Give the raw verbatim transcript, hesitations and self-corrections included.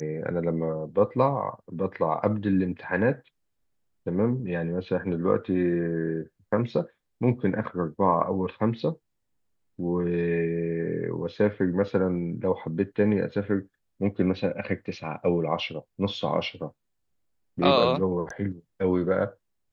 انا لما بطلع بطلع قبل الامتحانات. تمام، يعني مثلا احنا دلوقتي في خمسة، ممكن اخر اربعة اول خمسة و... واسافر مثلا لو حبيت تاني اسافر، ممكن مثلا اخر تسعة اول عشرة نص عشرة. بيبقى اه. الجو حلو قوي بقى.